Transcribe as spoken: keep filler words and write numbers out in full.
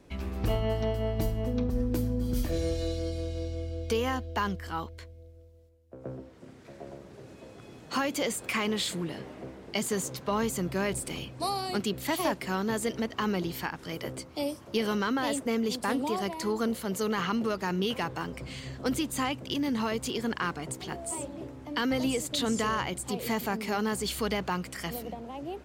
Der Bankraub. Heute ist keine Schule. Es ist Boys and Girls Day. Und die Pfefferkörner sind mit Amelie verabredet. Ihre Mama ist nämlich Bankdirektorin von so einer Hamburger Megabank. Und sie zeigt ihnen heute ihren Arbeitsplatz. Amelie ist schon da, als die Pfefferkörner sich vor der Bank treffen.